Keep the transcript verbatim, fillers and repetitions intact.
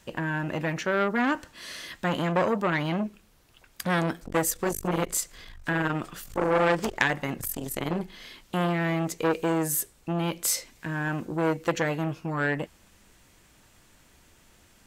um, Adventurer wrap by Amber O'Brien. Um, this was knit um, for the Advent season, and it is knit um, with the Dragon Hoard